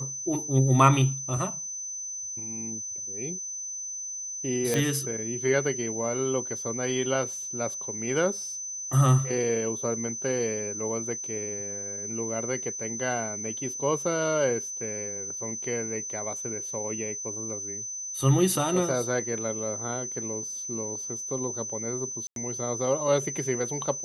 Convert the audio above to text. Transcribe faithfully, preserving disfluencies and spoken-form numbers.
Un, un umami, ajá. Mm, ok. Y Sí, es, este, y fíjate que igual lo que son ahí las, las comidas, ajá. eh, usualmente luego es de que en lugar de que tengan X cosa, este, son que de que a base de soya y cosas así. Son muy O sea, o sanas. sea que la, la- ajá, que los, los, estos, los japoneses, pues son muy sanos. Ahora, ahora sí que si ves un japonés